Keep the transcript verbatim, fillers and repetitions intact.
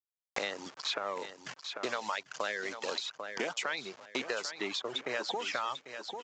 And so, you know, Mike Clary does yeah. training. He does diesels. He has a shop.